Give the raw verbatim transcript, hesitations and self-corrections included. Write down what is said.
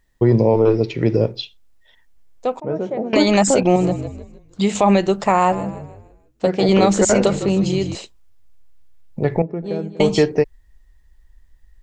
inúmeras atividades. Então, como Mas eu é chego aí na complexo. segunda, de forma educada, para É que ele não se sinta complicado. ofendido? É complicado E porque tem